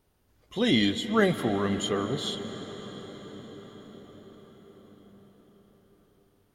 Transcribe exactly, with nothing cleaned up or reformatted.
Please ring for room service.